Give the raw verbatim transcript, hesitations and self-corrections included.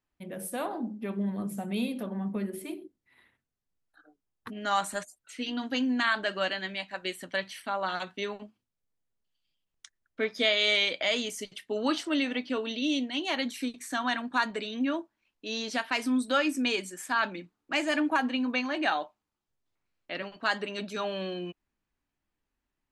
Recomendação de algum lançamento, alguma coisa assim? Nossa, sim, não vem nada agora na minha cabeça pra te falar, viu? Porque é, é isso, tipo, o último livro que eu li nem era de ficção, era um quadrinho e já faz uns dois meses, sabe? Mas era um quadrinho bem legal. Era um quadrinho de um